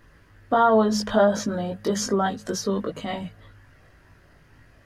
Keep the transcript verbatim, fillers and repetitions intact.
Bowers personally disliked the sobriquet.